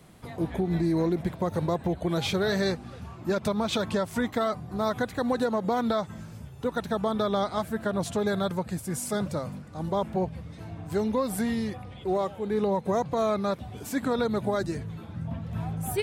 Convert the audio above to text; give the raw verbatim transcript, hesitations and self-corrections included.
ukumbi wa Olympic Park ambapo kuna sherehe ya tamasha ya Kiafrika, na katika moja ya mabanda tuko katika banda la African Australian Advocacy Center ambapo viongozi wa kundi hilo wako hapa. Na siku ile imekuaje? Siku